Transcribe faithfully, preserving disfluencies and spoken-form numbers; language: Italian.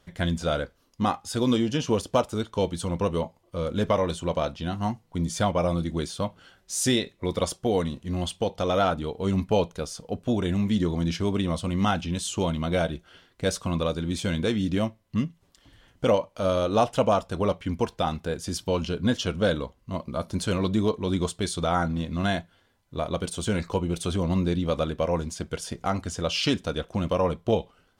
meccanizzare. Ma secondo Eugene Schwartz parte del copy sono proprio uh, le parole sulla pagina, no? Quindi stiamo parlando di questo. Se lo trasponi in uno spot alla radio o in un podcast oppure in un video, come dicevo prima, sono immagini e suoni magari che escono dalla televisione, dai video, hm? Però uh, l'altra parte, quella più importante, si svolge nel cervello, no? Attenzione, lo dico, lo dico spesso da anni, non è la, la persuasione, il copy persuasivo non deriva dalle parole in sé per sé, anche se la scelta di alcune parole può